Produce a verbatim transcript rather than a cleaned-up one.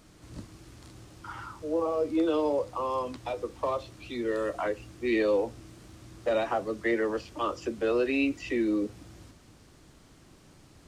Well, you know, um, as a prosecutor, I feel that I have a greater responsibility to